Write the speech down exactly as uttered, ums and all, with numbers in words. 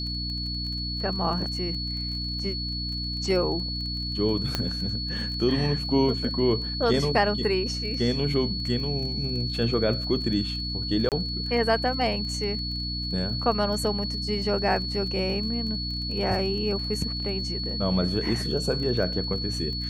com a morte de Joe. Joe. Todo mundo ficou. ficou Todos quem não, ficaram quem, tristes. Quem, não, jog, quem não, não tinha jogado ficou triste. Porque ele é o. Exatamente. Né? Como eu não sou muito de jogar videogame, e aí eu fui surpreendida. Não, mas isso eu já sabia já que ia acontecer.